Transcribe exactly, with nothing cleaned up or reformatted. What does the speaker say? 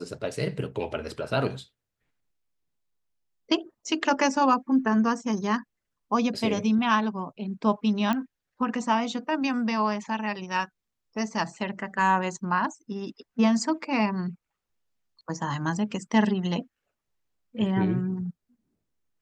desaparecer, pero como para desplazarnos. Sí, sí, creo que eso va apuntando hacia allá. Oye, pero Sí, dime algo, en tu opinión, porque sabes, yo también veo esa realidad que se acerca cada vez más y pienso que, mm, pues además de que es terrible, ujú, em,